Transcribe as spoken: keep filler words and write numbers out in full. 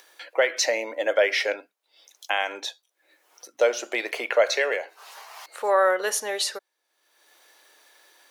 Great team, innovation, and those would be the key criteria. For listeners who